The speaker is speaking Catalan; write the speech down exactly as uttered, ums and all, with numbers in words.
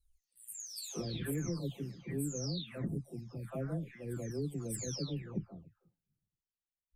L'església reconstruïda va ser completada gairebé dues dècades més tard.